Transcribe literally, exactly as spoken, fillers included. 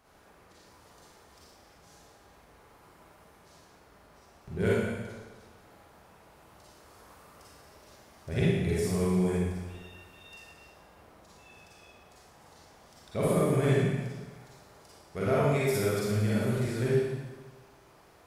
Ne? Da hinten geht's noch irgendwo hin. Lauf irgendwo hin. Weil darum geht's ja, dass man hier einfach diese Welt